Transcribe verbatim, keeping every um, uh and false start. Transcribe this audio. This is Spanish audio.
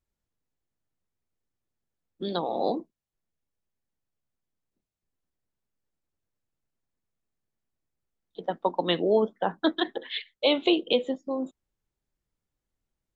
No, que tampoco me gusta. En fin, ese es un...